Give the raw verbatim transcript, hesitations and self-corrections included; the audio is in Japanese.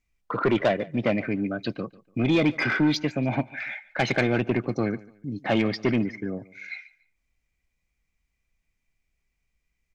くくり替えるみたいな風に今ちょっと無理やり工夫してその会社から言われてることに対応してるんですけど、